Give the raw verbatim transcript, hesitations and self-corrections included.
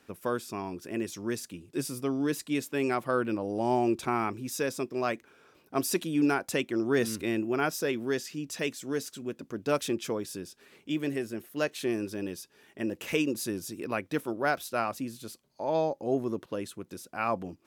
the first songs, and it's risky. This is the riskiest thing I've heard in a long time. He says something like, I'm sick of you not taking risk. Mm. And when I say risk, he takes risks with the production choices, even his inflections and his and the cadences, like different rap styles. He's just all over the place with this album.